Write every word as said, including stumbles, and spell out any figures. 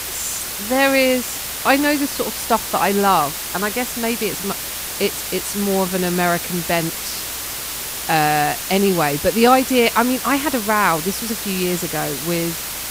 there is, I know the sort of stuff that I love, and I guess maybe it's it's it's more of an American bent uh, anyway. But the idea, I mean, I had a row, this was a few years ago, with